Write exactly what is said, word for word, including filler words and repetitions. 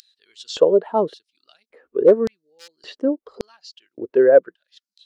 There is a solid house if you like, but every wall is still plastered with their advertisements.